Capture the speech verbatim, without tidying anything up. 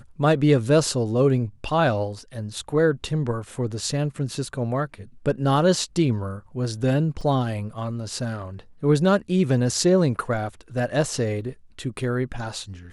might be a vessel loading piles and square timber for the San Francisco market, but not a steamer was then plying on the Sound. There was not even a sailing craft that essayed to carry passengers.